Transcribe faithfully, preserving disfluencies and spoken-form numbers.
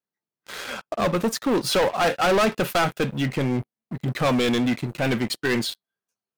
Oh, but that's cool. So I, I like the fact that you can you can come in and you can kind of experience